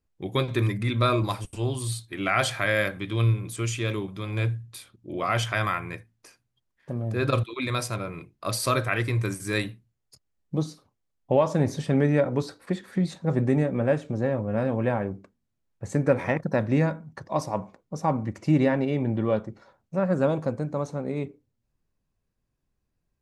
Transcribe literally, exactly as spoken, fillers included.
وكنت من الجيل بقى المحظوظ اللي عاش حياة بدون سوشيال وبدون نت، وعاش حياة مع النت. تمام. تقدر تقول لي مثلا أثرت عليك انت ازاي؟ بص، هو اصلا السوشيال ميديا، بص مفيش مفيش حاجه في الدنيا ملهاش مزايا ولا ولها عيوب. بس انت الحياه اه. كانت قبليها كانت اصعب اصعب بكتير، يعني ايه من دلوقتي. مثلا احنا زمان كانت انت مثلا ايه،